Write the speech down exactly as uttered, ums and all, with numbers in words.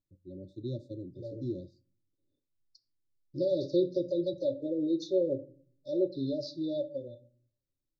porque la mayoría fueron positivas. No, estoy totalmente de acuerdo. De hecho, algo que yo hacía para,